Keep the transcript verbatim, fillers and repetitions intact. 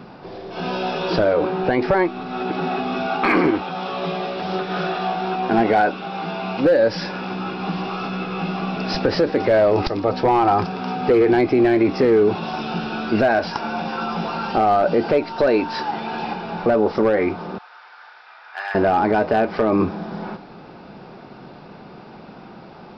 So, thanks, Frank. And I got this Pacifico from Botswana, dated nineteen ninety-two vest. Uh, it takes plates, level three, and uh, I got that from